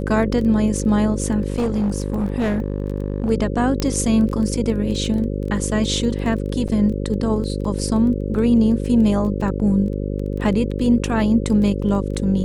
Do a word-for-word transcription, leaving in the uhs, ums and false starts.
guarded my smiles and feelings for her with about the same consideration as I should have given to those of some grinning female baboon had it been trying to make love to me.